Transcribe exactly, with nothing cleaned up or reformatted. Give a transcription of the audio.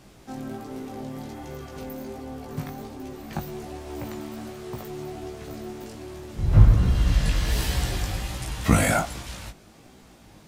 Freya.